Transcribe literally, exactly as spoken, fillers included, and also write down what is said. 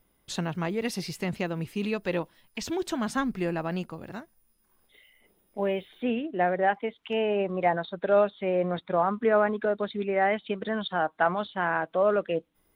personas mayores, asistencia a domicilio, pero es mucho más amplio el abanico, ¿verdad? Pues sí, la verdad es que, mira, nosotros en eh, nuestro amplio abanico de posibilidades siempre nos adaptamos a todo lo que